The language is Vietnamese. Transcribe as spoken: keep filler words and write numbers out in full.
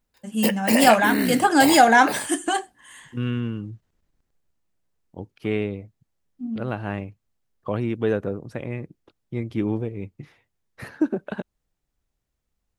Thì nói nhiều lắm, kiến thức nói nhiều lắm. Ừm, ok, Ừ. rất là hay. Có khi bây giờ tớ cũng sẽ nghiên cứu về